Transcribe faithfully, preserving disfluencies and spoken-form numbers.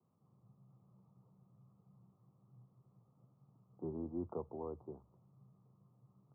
Перейди к оплате.